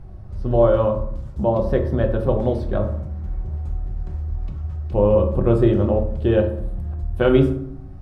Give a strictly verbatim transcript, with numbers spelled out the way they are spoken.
så var jag bara sex meter från Oskar på, på dressiven. Och för jag visste,